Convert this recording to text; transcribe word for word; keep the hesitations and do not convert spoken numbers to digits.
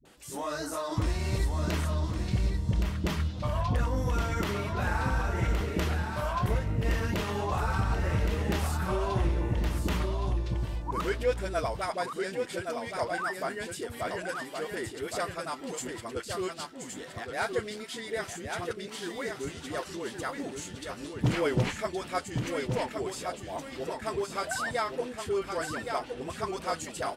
Was on me, was on me. Don't worry about it. Put down your wallet, it's cool. 鬼鬼折腾了老大半天，女生终于搞定那烦人且烦人的停车费，折向他那不寻常的车质不远。呀，这明明是一辆寻常的宾士，为何一直要说人家不寻常？因为我们看过他去追撞过小王，我们看过他欺压公车专用道，我们看过他去抢